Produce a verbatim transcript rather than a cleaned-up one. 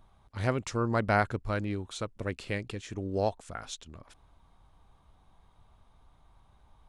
I haven't turned my back upon you except that I can't get you to walk fast enough.